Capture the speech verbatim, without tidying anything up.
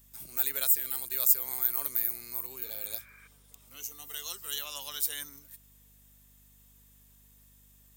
Una liberación y una motivación enorme, un orgullo, la verdad. No es un hombre gol, pero lleva dos goles en...